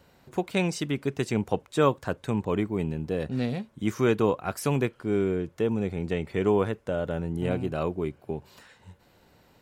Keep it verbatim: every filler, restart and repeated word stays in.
폭행 시비 끝에 지금 법적 다툼 벌이고 있는데 네. 이후에도 악성 댓글 때문에 굉장히 괴로워했다라는 이야기 음. 나오고 있고